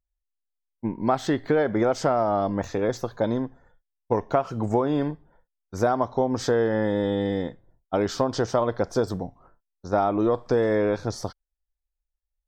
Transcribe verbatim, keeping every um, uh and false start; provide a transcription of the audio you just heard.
מה שיקרה, בגלל שהמחירי שחקנים כל כך גבוהים, זה המקום ש... הראשון שאפשר לקצץ בו. זה העלויות רכש שחקנים.